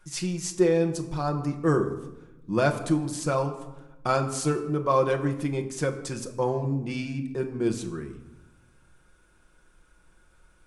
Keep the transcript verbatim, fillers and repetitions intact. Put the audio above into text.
He stands upon the earth, left to himself, uncertain about everything except his own need and misery.